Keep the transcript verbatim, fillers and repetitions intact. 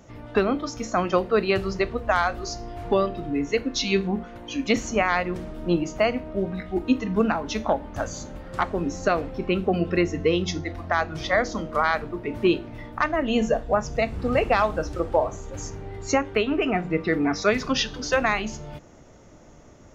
tanto os que são de autoria dos deputados, quanto do Executivo, Judiciário, Ministério Público e Tribunal de Contas. A comissão, que tem como presidente o deputado Gerson Claro, do P P, analisa o aspecto legal das propostas, se atendem às determinações constitucionais